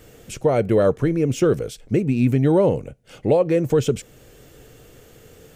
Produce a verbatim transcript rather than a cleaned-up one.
Subscribe to our premium service, maybe even your own. Log in for subscription.